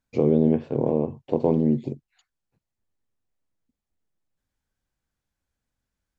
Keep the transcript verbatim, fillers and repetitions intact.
J'aurais bien aimé faire euh, t'entendre limiter.